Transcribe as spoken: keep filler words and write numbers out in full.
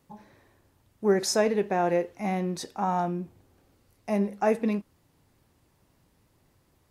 We're excited about it, and um, and I've been